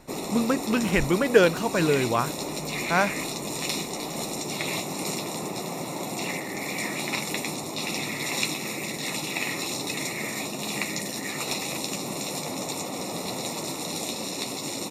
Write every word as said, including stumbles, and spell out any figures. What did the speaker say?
มึงไม่มึงเห็นมึงไม่เดินเข้าไปเลยวะฮะ